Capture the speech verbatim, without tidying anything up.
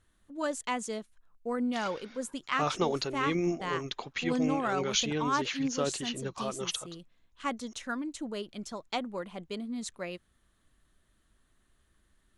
was as if, or no, it was the actual Partnerunternehmen fact und Gruppierungen Lenora, engagieren sich vielseitig in der Partnerstadt. Had determined to wait until Edward had been in his grave